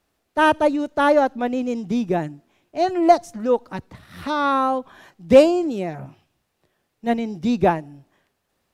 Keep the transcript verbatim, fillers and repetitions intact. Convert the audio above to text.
Tatayo tayo at maninindigan. And let's look at how Daniel nanindigan